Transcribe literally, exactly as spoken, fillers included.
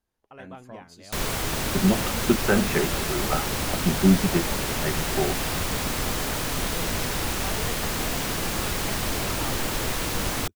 อะไรบางอย่างแล้ว not substantiate that. I concluded it the day before.